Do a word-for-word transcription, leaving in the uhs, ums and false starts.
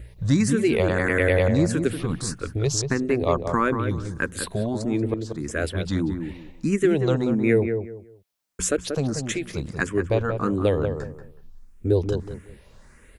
These are the areas, and these are the fruits of misspending our prime youth at the schools and universities as we do, either in learning mere such things chiefly as were better unlearned. Milton.